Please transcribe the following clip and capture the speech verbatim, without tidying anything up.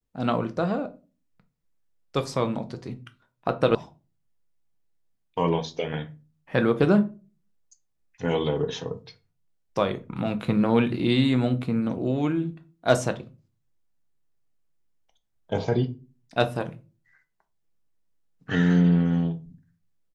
انا قلتها، تخسر نقطتين حتى لو. خلاص تمام. حلو كده. يلا يا باشا ودي. طيب ممكن نقول ايه؟ ممكن نقول اثري. أثري. اثري. مم.